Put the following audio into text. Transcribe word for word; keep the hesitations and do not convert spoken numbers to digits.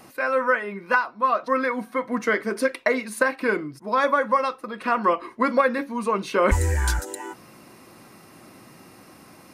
celebrating that much for a little football trick that took eight seconds. Why have I run up to the camera with my nipples on show?